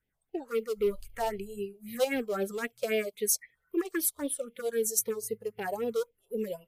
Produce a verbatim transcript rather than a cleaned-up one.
o vendedor que está ali vendo as maquetes, como é que as construtoras estão se preparando, ou melhor,